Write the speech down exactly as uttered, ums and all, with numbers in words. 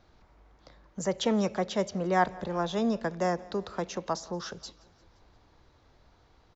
Зачем мне качать миллиард приложений, когда я тут хочу послушать?